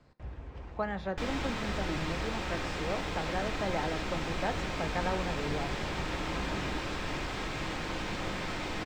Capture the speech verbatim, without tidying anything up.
Quan es retiren conjuntament més d'una fracció, caldrà detallar les quantitats per cada una d'elles.